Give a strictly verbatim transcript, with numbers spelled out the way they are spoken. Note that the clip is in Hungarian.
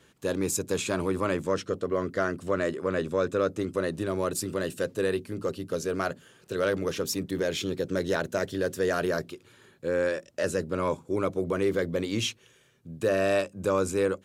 Természetesen, hogy van egy Vas Casablancánk, van egy, van egy Walter Attink, van egy Dinamarcink, van egy Fetter Erikünk, akik azért már a legmagasabb szintű versenyeket megjárták, illetve járják ezekben a hónapokban, években is, de, de azért